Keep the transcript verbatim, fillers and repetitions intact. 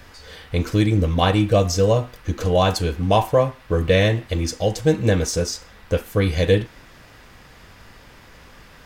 including the mighty Godzilla, who collides with Mothra, Rodan, and his ultimate nemesis, the three-headed